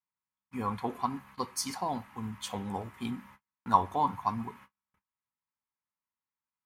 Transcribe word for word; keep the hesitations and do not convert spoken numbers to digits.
羊肚菌栗子湯伴松露片、牛肝菌末